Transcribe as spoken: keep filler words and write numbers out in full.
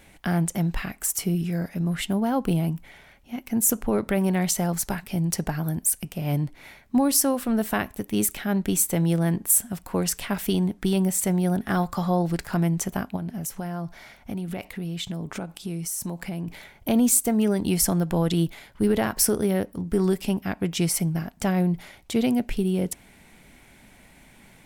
and impacts to your emotional well-being. Yeah, it can support bringing ourselves back into balance again. More so from the fact that these can be stimulants. Of course, caffeine being a stimulant, alcohol would come into that one as well. Any recreational drug use, smoking, any stimulant use on the body, we would absolutely be looking at reducing that down during a period